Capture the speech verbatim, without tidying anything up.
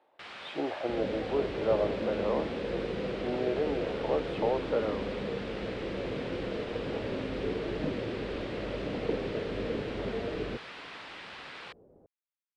Si Mḥemmed iwwet daɣen Ferɛun, imiren yeffeɣ-d sɣur Ferɛun.